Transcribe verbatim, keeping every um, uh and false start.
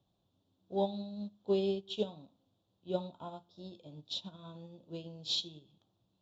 Wong Kwei Cheong, Yong Ah Kee and Chen Wen Hsi.